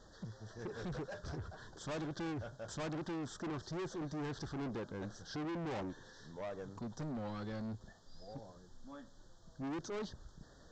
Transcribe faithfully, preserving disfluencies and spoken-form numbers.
zwei, Drittel, zwei Drittel Skin of Tears und die Hälfte von den Dead Ends. Schönen Morgen. Morgen. Guten Morgen. Moin. Moin. Wie geht's euch?